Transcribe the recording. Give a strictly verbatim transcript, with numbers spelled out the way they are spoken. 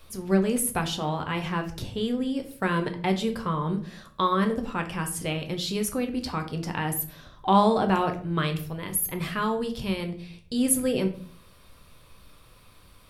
It's really special. I have Kaylee from EduCalm on the podcast today, and she is going to be talking to us all about mindfulness and how we can easily improve